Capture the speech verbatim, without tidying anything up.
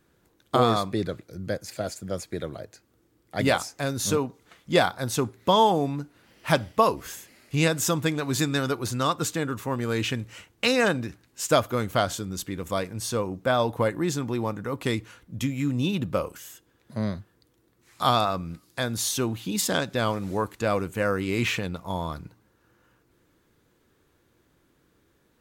Um, speed of faster than speed of light. I yeah, guess. and so mm. yeah, and so Bohm had both. He had something that was in there that was not the standard formulation, and stuff going faster than the speed of light. And so Bell quite reasonably wondered, okay, do you need both? Mm. Um, and so he sat down and worked out a variation on